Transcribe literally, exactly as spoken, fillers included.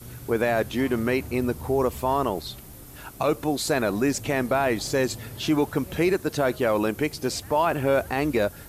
where they are due to meet in the quarterfinals. Opal Center Liz Cambage says she will compete at the Tokyo Olympics despite her anger